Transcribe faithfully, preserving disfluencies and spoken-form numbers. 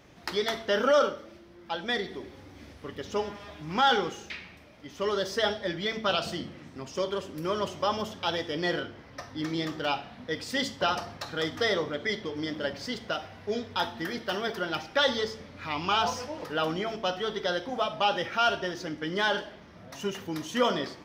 tiene terror al mérito, porque son malos y solo desean el bien para sí. Nosotros no nos vamos a detener, y mientras exista, reitero, repito, mientras exista un activista nuestro en las calles, jamás la Unión Patriótica de Cuba va a dejar de desempeñar sus funciones.